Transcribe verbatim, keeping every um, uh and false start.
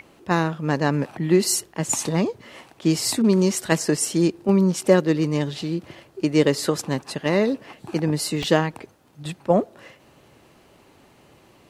par Madame Luce Asselin, qui est sous-ministre associée au ministère de l'Énergie et des Ressources naturelles, et de Monsieur Jacques Dupont,